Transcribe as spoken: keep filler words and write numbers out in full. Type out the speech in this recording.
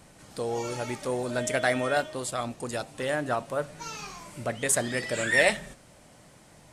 तो अभी तो लंच का टाइम हो रहा है, तो शाम को जाते हैं जहाँ पर बर्थडे सेलिब्रेट करेंगे।